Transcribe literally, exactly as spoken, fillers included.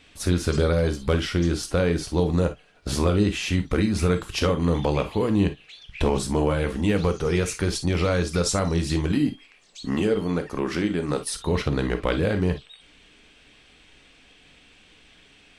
Цы, собираясь в большие стаи, словно зловещий призрак в черном балахоне, то взмывая в небо, то резко снижаясь до самой земли, нервно кружили над скошенными полями,